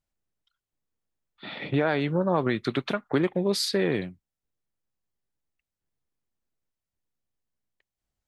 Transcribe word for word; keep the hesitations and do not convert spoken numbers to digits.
E aí, meu nobre, tudo tranquilo com você?